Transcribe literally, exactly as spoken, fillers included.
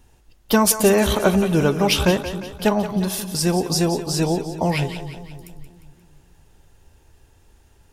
quinze TER avenue de la Blancheraie, quarante-neuf, zéro zéro zéro, Angers.